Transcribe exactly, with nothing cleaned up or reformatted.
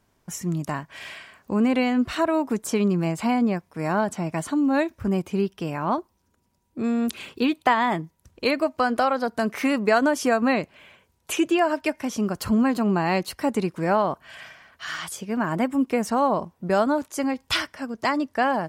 좋습니다. 오늘은 팔오구칠님의 사연이었고요. 저희가 선물 보내드릴게요. 음, 일단 일곱 번 떨어졌던 그 면허 시험을 드디어 합격하신 거 정말 정말 축하드리고요. 아, 지금 아내분께서 면허증을 탁 하고 따니까